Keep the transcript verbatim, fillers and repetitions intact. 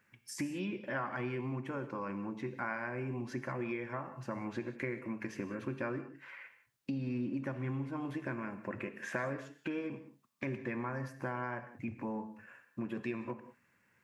Sí, eh, hay mucho de todo, hay, muchi- hay música vieja, o sea, música que como que siempre he escuchado y, y también mucha música nueva, porque sabes que el tema de estar tipo mucho tiempo